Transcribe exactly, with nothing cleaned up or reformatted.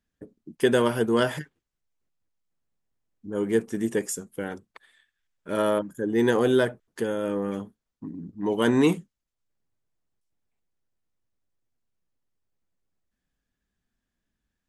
كده واحد واحد. لو جبت دي تكسب فعلا. آه خليني اقول لك. آه مغني.